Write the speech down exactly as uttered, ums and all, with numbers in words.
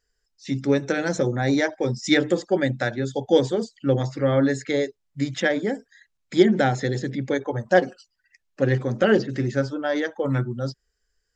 Si tú entrenas a una I A con ciertos comentarios jocosos, lo más probable es que dicha I A tienda a hacer ese tipo de comentarios. Por el contrario, si utilizas una I A con algunos